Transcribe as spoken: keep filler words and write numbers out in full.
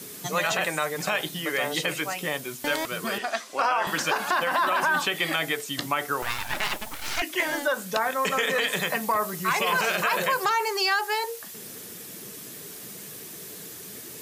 You like chicken nuggets? Not you, and yes, it's Candace, definitely. one hundred percent. They're frozen chicken nuggets you microwave. Candace, that's dino nuggets and barbecue sauce. I put, I put mine in the oven.